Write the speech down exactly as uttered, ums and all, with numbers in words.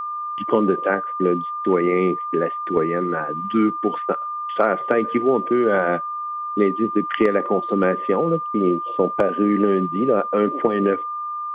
Puis compte de taxe là, du citoyen et de la citoyenne à deux pour cent. Ça, ça équivaut un peu à l'indice de prix à la consommation là, qui, qui sont parus lundi là, à un virgule neuf